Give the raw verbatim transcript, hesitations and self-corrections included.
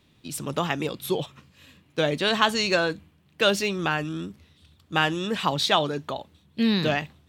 什么都还没有做。对，就是它是一个个性蛮蛮好笑的狗。嗯，对。